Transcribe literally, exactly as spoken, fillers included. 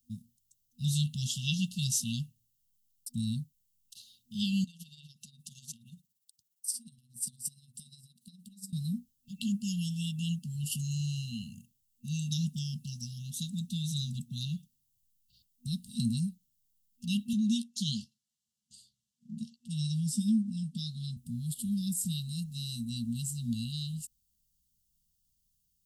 os impostos devem crescer, né? E não deveria ter autorizado. Se você não autorizar, porque não precisa, né? E quem paga de, de imposto não, não dá para pagar não sei quantos anos depois. Depende. Depende de quê? Depende. Você não, não paga imposto assim, né? De, de mês em mês.